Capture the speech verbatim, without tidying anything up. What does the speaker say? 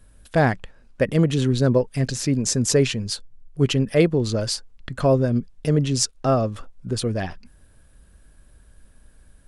fact that images resemble antecedent sensations, which enables us to call them images of this or that.